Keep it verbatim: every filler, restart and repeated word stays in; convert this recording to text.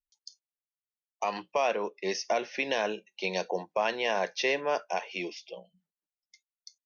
Amparo es al final quien acompaña a Chema a Houston.